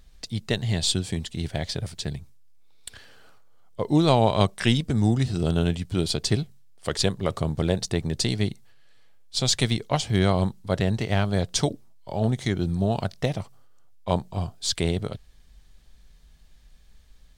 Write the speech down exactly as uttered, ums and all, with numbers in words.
i den her sydfynske iværksætterfortælling. Og udover at gribe mulighederne, når de byder sig til, for eksempel at komme på landsdækkende tv, så skal vi også høre om, hvordan det er at være to og ovenikøbet mor og datter om at skabe.